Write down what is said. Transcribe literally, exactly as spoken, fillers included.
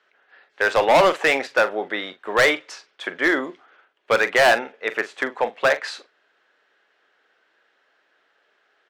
There's a lot of things that would be great to do, but again, if it's too complex,